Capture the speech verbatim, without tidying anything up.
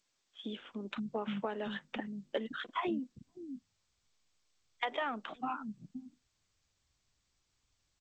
S'ils font trois fois leur, ta leur taille. Attends, trois.